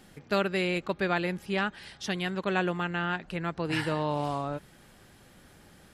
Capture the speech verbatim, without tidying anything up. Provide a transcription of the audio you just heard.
Director de COPE Valencia, soñando con la Lomana que no ha podido